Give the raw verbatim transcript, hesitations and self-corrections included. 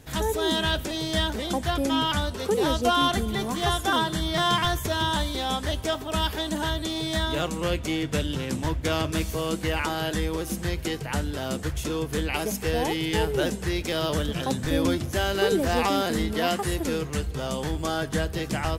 حصينا فيا من تقاعدك ابارك لك يا غالي يا عسى ايامك افراح هنيه يا الرقيب اللي مقامك فوق عالي واسمك يتعلى بكشوف العسكريه بالثقه والعلم وجزال الفعالي جاتك الرتبه وما جاتك عطيه